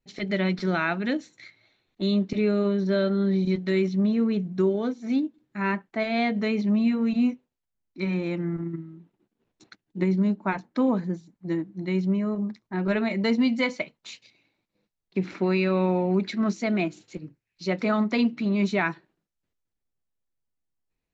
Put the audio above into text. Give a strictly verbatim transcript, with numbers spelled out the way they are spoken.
Federal de Lavras entre os anos de dois mil e doze até dois mil e, é, dois mil e quatorze, dois mil, agora dois mil e dezessete, que foi o último semestre. Já tem um tempinho já.